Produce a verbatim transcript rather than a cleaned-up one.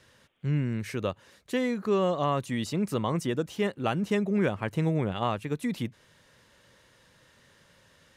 嗯，是的，这个啊、呃，举行紫芒节的天蓝天公园还是天空公园啊，这个具体